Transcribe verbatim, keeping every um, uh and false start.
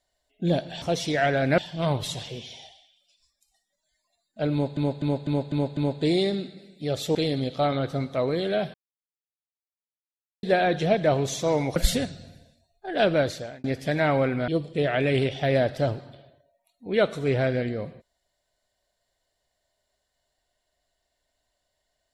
لا، خشي على نفسه ما هو صحيح. المقيم يصوم إقامة طويلة إذا أجهده الصوم نفسه لا بأس أن يتناول ما يبقي عليه حياته ويقضي هذا اليوم.